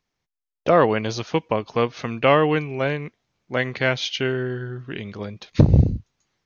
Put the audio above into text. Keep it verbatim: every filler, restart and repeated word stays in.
Darwen is a football club from Darwen, Lan- Lancashire, England.